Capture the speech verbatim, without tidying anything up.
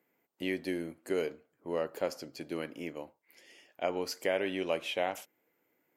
You do good, who are accustomed to doing evil. I will scatter you like chaff